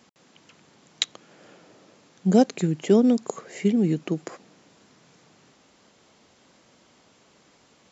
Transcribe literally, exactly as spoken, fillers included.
гадкий утенок фильм ютуб